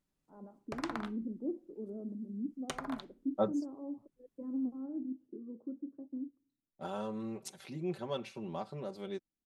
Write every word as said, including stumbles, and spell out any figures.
A nach B mit dem Bus oder mit einem Mietwagen? Oder fliegt man da auch gerne mal, so kurze Strecken? Ähm, fliegen kann man schon machen. Also wenn ihr